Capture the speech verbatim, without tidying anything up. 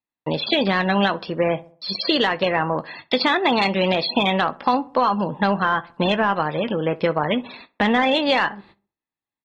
ရှေ့ကြားနှုန်းလောက်ထိပဲရှိလာခဲ့တာမို့တခြားနိုင်ငံတွေနဲ့ရှင်ရင်တော့ဖုံးပွားမှုနှုန်းဟာနည်းပါးပါတယ်လို့လည်းပြောပါတယ်။ဘဏ္ဍာရေးအရ